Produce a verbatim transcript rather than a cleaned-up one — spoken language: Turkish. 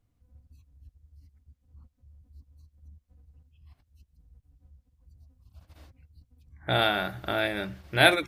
Ha, aynen. Nerede